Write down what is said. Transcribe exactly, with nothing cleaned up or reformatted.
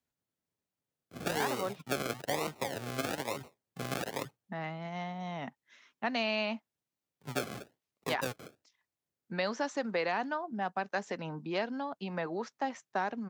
Árbol. Eh, gané. Ya. Me usas en verano, me apartas en invierno y me gusta estar